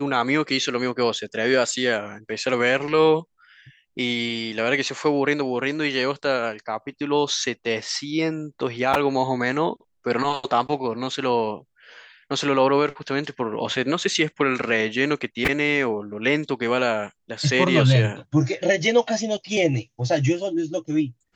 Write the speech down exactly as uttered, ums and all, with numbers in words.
un amigo que hizo lo mismo que vos, se atrevió así a empezar a verlo y la verdad que se fue aburriendo, aburriendo y llegó hasta el capítulo setecientos y algo más o menos, pero no, tampoco, no se lo, no se lo logró ver justamente por, o sea, no sé si es por el relleno que tiene o lo lento que va la, la Es por serie, lo o sea, lento, porque relleno casi no tiene. O sea, yo eso es lo que vi.